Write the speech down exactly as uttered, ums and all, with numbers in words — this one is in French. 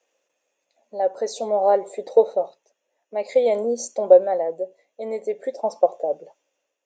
La pression morale fut trop forte, Macriannis tomba malade et n'était plus transportable.